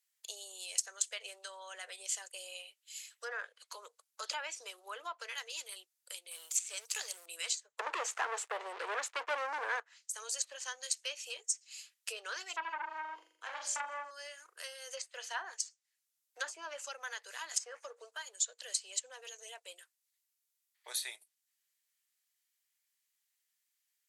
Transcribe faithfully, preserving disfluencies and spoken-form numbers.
y estamos perdiendo la belleza que... Bueno, como, otra vez me vuelvo a poner a mí en el, en el centro del universo. ¿Cómo que estamos perdiendo? Yo no estoy perdiendo nada. Estamos destrozando especies que no deberían haber sido eh, destrozadas. No ha sido de forma natural, ha sido por culpa de nosotros y es una verdadera pena. Pues sí.